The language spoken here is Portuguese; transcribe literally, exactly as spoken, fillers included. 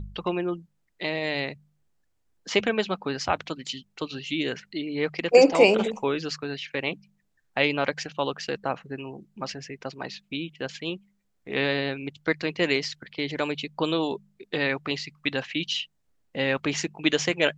tô comendo é, sempre a mesma coisa, sabe? Todo dia, todos os dias. E eu queria testar outras Entendo. coisas, coisas diferentes. Aí na hora que você falou que você tava fazendo umas receitas mais fit, assim, é, me despertou interesse, porque geralmente quando é, eu penso em comida fit, é, eu penso em comida sem, gra-